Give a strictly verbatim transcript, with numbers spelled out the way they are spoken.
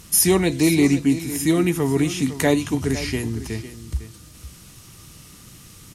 L'azione delle ripetizioni favorisce il carico crescente.